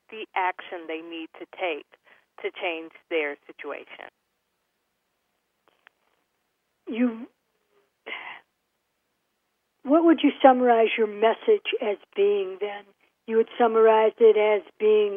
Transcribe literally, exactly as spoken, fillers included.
the action they need to take to change their situation? You, what would you summarize your message as being then? You would summarize it as being